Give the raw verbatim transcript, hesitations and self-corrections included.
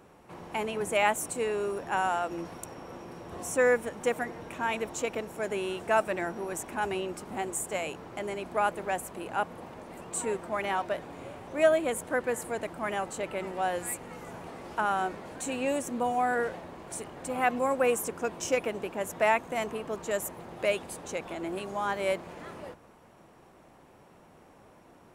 And he was asked to um, serve a different kind of chicken for the governor who was coming to Penn State. And then he brought the recipe up to Cornell. But really his purpose for the Cornell chicken was um, to use more, to, to have more ways to cook chicken, because back then people just baked chicken, and he wanted